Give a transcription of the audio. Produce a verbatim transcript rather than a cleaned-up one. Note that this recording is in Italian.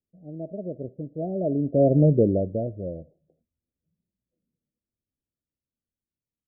ha una propria percentuale all'interno della DASERT.